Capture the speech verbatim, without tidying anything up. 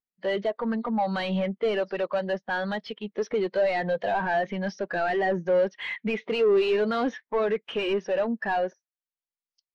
Entonces ya comen como maíz entero, pero cuando estaban más chiquitos que yo todavía no trabajaba, sí nos tocaba a las dos distribuirnos porque eso era un caos.